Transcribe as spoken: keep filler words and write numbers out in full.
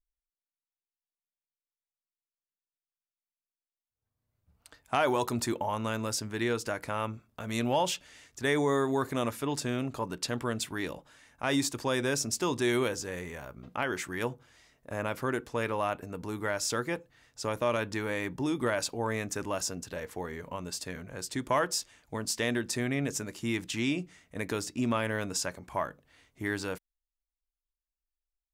Hi, welcome to online lesson videos dot com. I'm Ian Walsh. Today we're working on a fiddle tune called the Temperance Reel. I used to play this and still do as a um, Irish reel, and I've heard it played a lot in the bluegrass circuit, so I thought I'd do a bluegrass-oriented lesson today for you on this tune. It has two parts. We're in standard tuning. It's in the key of G, and it goes to E minor in the second part. Here's a